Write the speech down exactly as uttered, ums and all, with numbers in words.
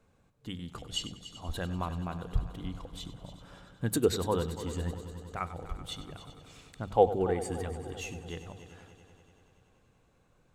第一口气，然后再慢慢的吐第一口气哦。那这个时候的你其实很大口吐气啊。那透过类似这样子的训练哦，